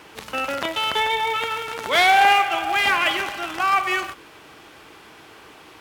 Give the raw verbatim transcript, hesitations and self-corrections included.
Well, the way I used to love you,